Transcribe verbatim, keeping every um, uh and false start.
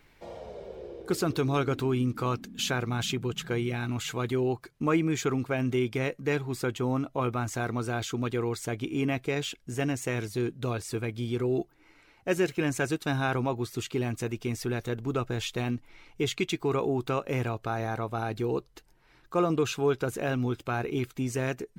Köszöntöm hallgatóinkat, Sármási Bocskai János vagyok. Mai műsorunk vendége Derhusa John, albán származású magyarországi énekes, zeneszerző, dalszövegíró. ezerkilencszázötvenhárom. augusztus kilencedikén született Budapesten, és kicsikora óta erre a pályára vágyott. Kalandos volt az elmúlt pár évtized,